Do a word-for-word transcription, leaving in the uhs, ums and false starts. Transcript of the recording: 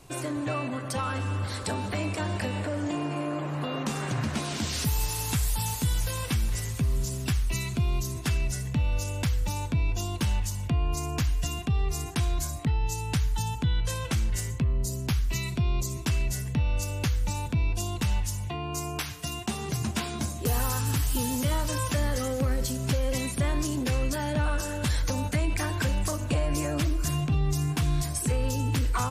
No more time. Don't think I could believe you. Yeah, you never said a word. You didn't send me no letter. Don't think I could forgive you. See, I